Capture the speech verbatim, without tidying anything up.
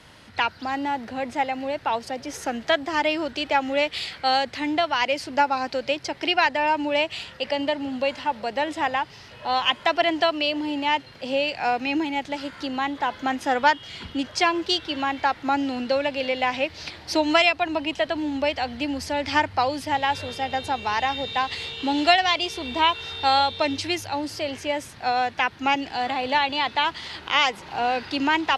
तापमानात घट झाल्यामुळे पावसाची संततधारही होती, त्यामुळे थंड वारेसुद्धा वाहत होते। चक्रीवादळामुळे एकंदर मुंबईत हा बदल झाला। आत्तापर्यंत मे महिन्यात हे मे महिन्यातलं हे किमान तापमान सर्वात निच्चांकी किमान तापमान नोंदवलं गेलेलं आहे। सोमवारी आपण बघितलं तर मुंबईत अगदी मुसळधार पाऊस झाला, सोसाट्याचा वारा होता। मंगळवारी सुद्धा पंचवीस अंश सेल्सिअस तापमान राहिलं आणि आता आज किमान